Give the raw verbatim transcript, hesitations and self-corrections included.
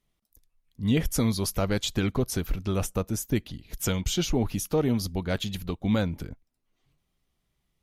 Nie chcę zostawiać tylko cyfr dla statystyki. Chcę przyszłą historię wzbogacić w dokumenty.